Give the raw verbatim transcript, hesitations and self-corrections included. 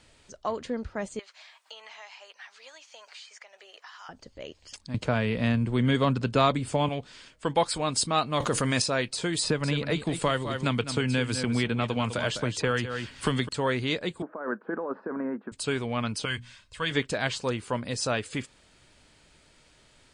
It's ultra impressive in her heat, and I really think she's going to be hard to beat. Okay, and we move on to the Derby final. From box one, Smart Knocker from S A, two seventy, equal favourite with number two, Nervous and Weird, another one for Ashley Terry from Victoria here. Equal favourite, two dollars seventy each of two, the one and two. Three Victor Ashley from S A, fifty.